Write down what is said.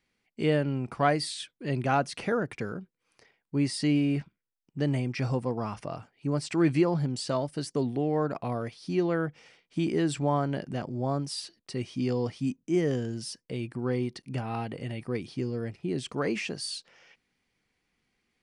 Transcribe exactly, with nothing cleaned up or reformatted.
In Christ's, in God's character, we see the name Jehovah Rapha. He wants to reveal himself as the Lord, our healer. He is one that wants to heal. He is a great God and a great healer, and he is gracious.